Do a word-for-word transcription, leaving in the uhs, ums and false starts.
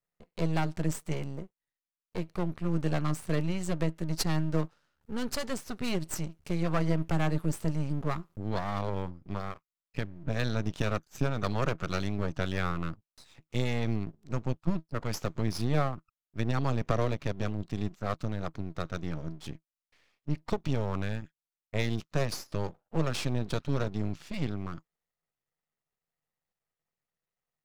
e le altre stelle. E conclude la nostra Elizabeth dicendo: non c'è da stupirsi che io voglia imparare questa lingua. Wow, ma che bella dichiarazione d'amore per la lingua italiana. E dopo tutta questa poesia veniamo alle parole che abbiamo utilizzato nella puntata di oggi. Il copione è il testo o la sceneggiatura di un film